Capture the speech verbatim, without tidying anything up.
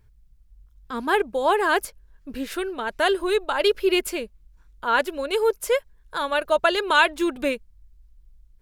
আমার বর আজ ভীষণ মাতাল হয়ে বাড়ি ফিরেছে। আজ মনে হচ্ছে আমার কপালে মার জুটবে।